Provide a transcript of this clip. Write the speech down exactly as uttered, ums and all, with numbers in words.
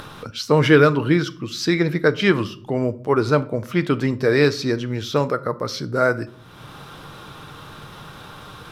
estão gerando riscos significativos, como, por exemplo, conflito de interesse e a diminuição da capacidade